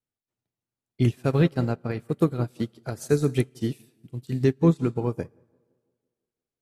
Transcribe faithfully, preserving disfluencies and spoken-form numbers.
Il fabrique un appareil photographique à seize objectifs dont il dépose le brevet.